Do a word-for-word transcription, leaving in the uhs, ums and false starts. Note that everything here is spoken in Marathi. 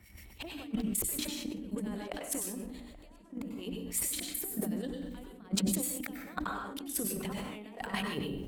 रुग्णालय असून त्यामध्ये सशस्त्र दल आणि माजी सैनिकांना आरोग्य सुविधा मिळणार आहे.